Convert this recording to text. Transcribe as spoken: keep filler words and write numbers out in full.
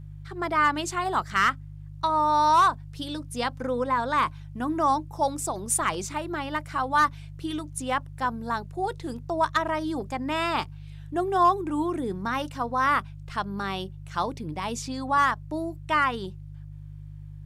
ธรรมดาไม่ใช่หรอคะอ๋อพี่ลูกเจี๊ยบรู้แล้วแหละน้องๆคงสงสัยใช่ไหมล่ะคะว่าพี่ลูกเจี๊ยบกำลังพูดถึงตัวอะไรอยู่กันแน่น้องๆรู้หรือไม่คะว่าทำไมเขาถึงได้ชื่อว่าปูไก่